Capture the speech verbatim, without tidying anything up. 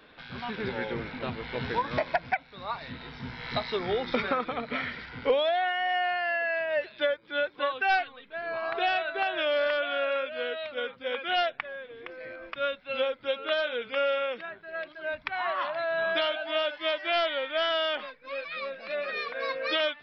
What are we doing? That's what that is. That's a horse.